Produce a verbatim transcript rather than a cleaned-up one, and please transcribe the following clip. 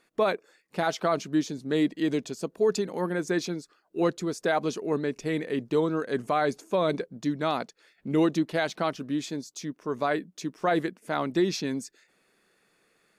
but cash contributions made either to supporting organizations or to establish or maintain a donor-advised fund do not, nor do cash contributions to provide to private foundations